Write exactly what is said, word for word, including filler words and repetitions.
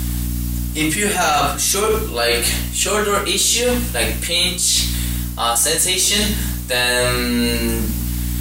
If you have short, like shoulder issue, like pinch uh, sensation, then